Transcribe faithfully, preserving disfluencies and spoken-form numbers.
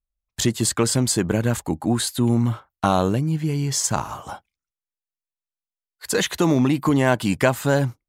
Přitiskl jsem si bradavku k ústům a lenivěji sál. Chceš k tomu mlíku nějaký kafe?